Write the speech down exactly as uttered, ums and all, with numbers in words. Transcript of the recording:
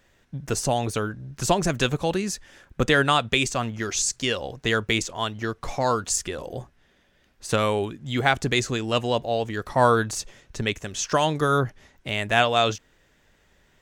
the songs are the songs have difficulties, but they're not based on your skill. They are based on your card skill. So you have to basically level up all of your cards to make them stronger, and that allows